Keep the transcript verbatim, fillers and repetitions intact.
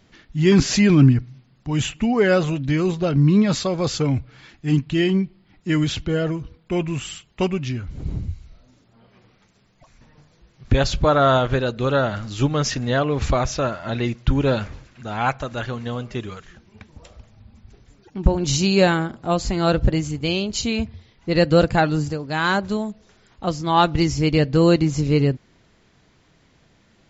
e ensina-me, pois tu és o Deus da minha salvação, em quem eu espero todos, todo dia. Peço para a vereadora Zu Mancinello faça a leitura da ata da reunião anterior. Um bom dia ao senhor presidente, vereador Carlos Delgado, aos nobres vereadores e vereadoras.